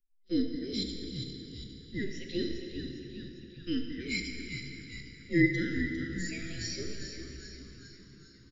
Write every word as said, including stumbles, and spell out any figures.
You're done.